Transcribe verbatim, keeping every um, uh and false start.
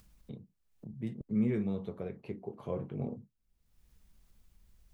見るものとかで結構変わると思う。